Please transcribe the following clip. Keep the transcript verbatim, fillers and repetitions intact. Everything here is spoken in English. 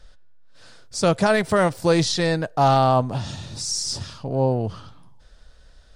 So accounting for inflation, um, whoa.